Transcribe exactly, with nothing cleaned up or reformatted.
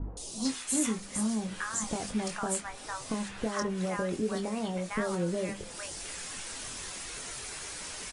I, thought myself, half doubting whether even now I was fully awake.